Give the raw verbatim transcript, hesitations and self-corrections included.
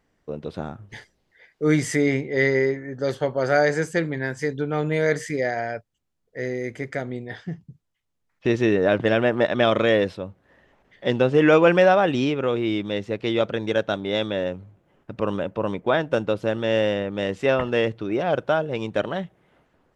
Entonces, ah, Uy, sí, eh, los papás a veces terminan siendo una universidad eh, que camina. sí, sí, al final me, me- me ahorré eso. Entonces luego él me daba libros y me decía que yo aprendiera también me- por, me- por mi cuenta. Entonces él me, me decía dónde estudiar, tal, en internet.